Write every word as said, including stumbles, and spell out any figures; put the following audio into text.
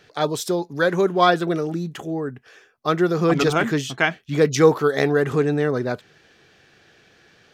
I will still, Red Hood wise, I'm going to lead toward Under the Hood Under just the hood? because okay. you got Joker and Red Hood in there. Like that's